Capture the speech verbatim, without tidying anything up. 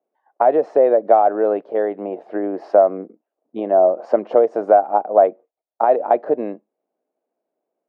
I just say that God really carried me through some, you know, some choices that I, like, I, I couldn't,